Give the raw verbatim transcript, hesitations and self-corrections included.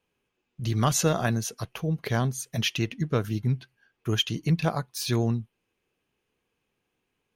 Die Masse eines Atomkerns entsteht überwiegend durch die Interaktion